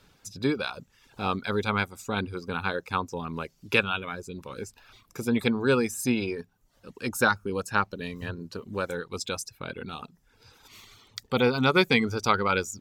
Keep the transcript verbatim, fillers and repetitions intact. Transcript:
to do that. Um, every time I have a friend who's going to hire counsel, I'm like, get an itemized invoice. Because then you can really see exactly what's happening and whether it was justified or not. But another thing to talk about is